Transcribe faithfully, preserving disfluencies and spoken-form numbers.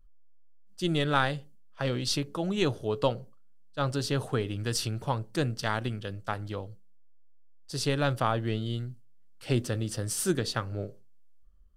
近年来还有一些工业活动让这些毁林的情况更加令人担忧。这些滥伐原因可以整理成四个项目。